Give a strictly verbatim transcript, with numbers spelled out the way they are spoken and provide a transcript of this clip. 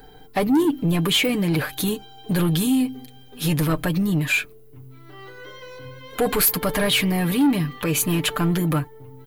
Одни необычайно легки, другие едва поднимешь. Попусту потраченное время, поясняет Шкандыба,